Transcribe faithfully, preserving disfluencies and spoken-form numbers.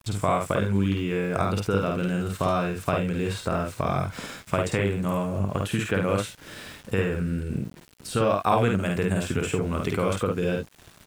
fra, fra alle mulige øh, andre steder, der er blandt andet fra, fra M L S, der er fra, fra Italien og, og Tyskland også. Øhm, så afvender man den her situation, og det kan også godt være, at